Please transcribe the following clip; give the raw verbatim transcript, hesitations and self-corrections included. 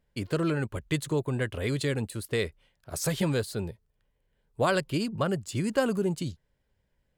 ఇతరులను పట్టించుకోకుండా డ్రైవ్ చేయడం చూస్తే అసహ్యం వేస్తుంది. వాళ్ళకి మన జీవితాల గురించి